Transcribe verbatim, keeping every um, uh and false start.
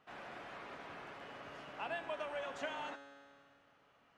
And in with a real chance.